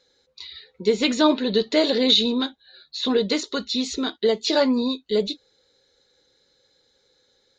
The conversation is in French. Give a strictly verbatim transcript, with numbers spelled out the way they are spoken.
Des exemples de tels régimes sont le despotisme, la tyrannie, la dictature.